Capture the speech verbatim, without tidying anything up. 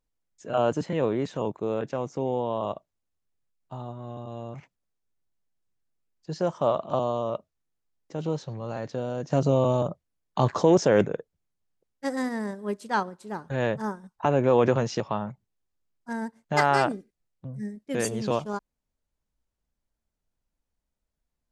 呃，之前有一首歌叫做呃，就是和呃叫做什么来着？叫做哦，Closer 的，嗯嗯，我知道，我知道，对，嗯他的歌我就很喜欢。嗯，那那那你，嗯，嗯，对不起，对你说，你说，